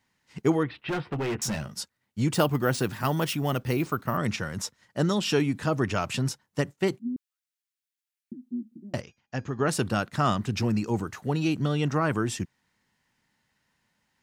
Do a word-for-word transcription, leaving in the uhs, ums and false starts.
It works just the way it sounds. You tell Progressive how much you want to pay for car insurance, and they'll show you coverage options that fit today at Progressive dot com to join the over twenty-eight million drivers who